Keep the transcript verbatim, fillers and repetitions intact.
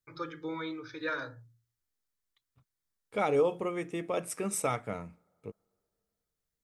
Tô de bom aí no feriado? Cara, eu aproveitei pra descansar, cara.